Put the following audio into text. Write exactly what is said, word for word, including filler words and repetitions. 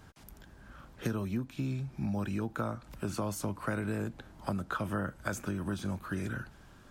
Hiroyuki Morioka is also credited on the cover as the original creator.